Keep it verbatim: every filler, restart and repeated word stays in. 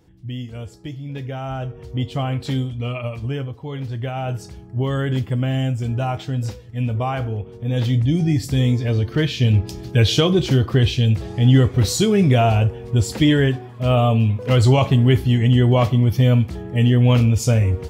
be uh, speaking to God, be trying to uh, live according to God's word and commands and doctrines in the Bible. And as you do these things as a Christian that show that you're a Christian and you're pursuing God, the Spirit um, is walking with you and you're walking with Him and you're one and the same.